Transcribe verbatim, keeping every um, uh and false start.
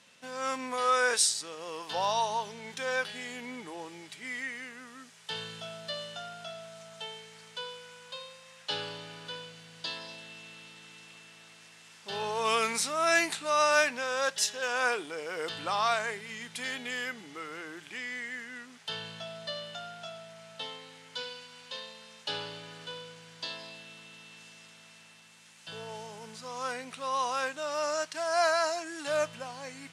Messe wankt er hin und her. Und sein kleiner Teller bleibt in Himmel leer. Und sein kleiner Teller bleibt